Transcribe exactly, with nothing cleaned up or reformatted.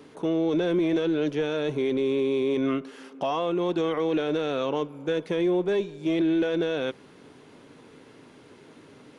يكون من الجاهلين قالوا ادع لنا ربك يبين لنا